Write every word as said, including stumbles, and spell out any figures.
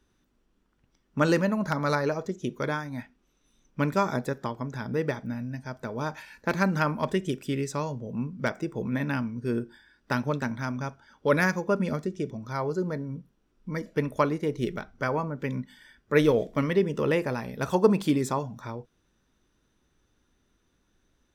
มันเลยไม่ต้องทำอะไรแล้ว Objective ก็ได้ไงมันก็อาจจะตอบคำถามได้แบบนั้นนะครับแต่ว่าถ้าท่านทำ Objective Key Result ของผมแบบที่ผมแนะนำคือต่างคนต่างทำครับหัวหน้าเขาก็มี Objective ของเขาซึ่งเป็นไม่เป็น qualitative อะแปลว่ามันเป็นประโยคมันไม่ได้มีตัวเลขอะไรแล้วเขาก็มี Key Result ของเขา